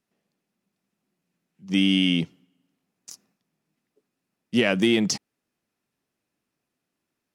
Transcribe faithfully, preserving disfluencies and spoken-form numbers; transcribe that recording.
the yeah the intent